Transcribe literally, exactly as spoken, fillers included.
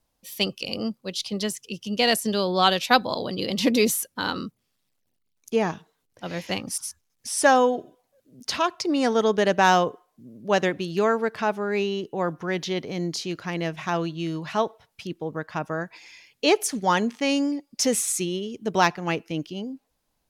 thinking, which can just, it can get us into a lot of trouble when you introduce um, yeah, other things. So talk to me a little bit about whether it be your recovery or bridge it into kind of how you help people recover. It's one thing to see the black and white thinking